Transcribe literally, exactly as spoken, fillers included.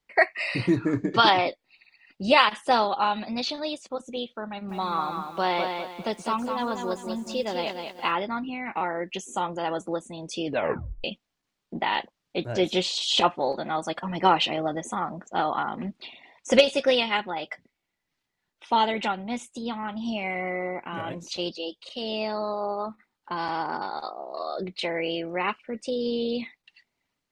But yeah, so um initially it's supposed to be for my mom, but the songs that I was listening to that I added on here are just songs that I was listening to the other day that it, it Nice. just shuffled and I was like, "Oh my gosh, I love this song." So um so basically I have like Father John Misty on here, um Nice. J J Cale, uh Jerry Rafferty,